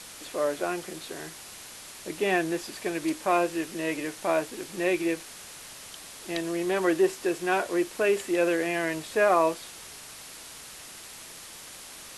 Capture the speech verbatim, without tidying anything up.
as far as I'm concerned. Again, this is going to be positive, negative, positive, negative. And remember, this does not replace the other Aron cells.